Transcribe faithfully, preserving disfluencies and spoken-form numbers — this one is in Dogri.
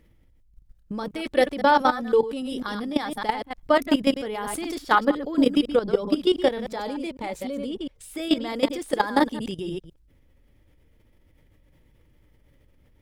मते प्रतिभावान लोकें गी आह्‌नने आस्तै भर्ती दे प्रयासें च शामल होने दी प्रौद्योगिकी कर्मचारी दे फैसले दी स्हेई मैह्नें च सराह्‌ना कीती गेई।